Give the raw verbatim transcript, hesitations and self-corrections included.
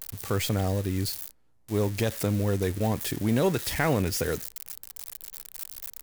personalities will get them where they want to. We know the talent is there.